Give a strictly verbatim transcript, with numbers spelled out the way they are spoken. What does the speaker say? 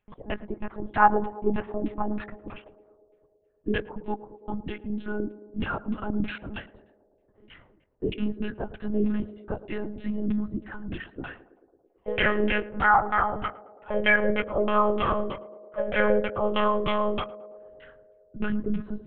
als die Person David liebevoll Spanisch gefragt. Der Kuckuck und der Esel, die hatten einen Streit. Der Esel sagte nämlich, dass er sehr musikalisch sei. Sein gewisses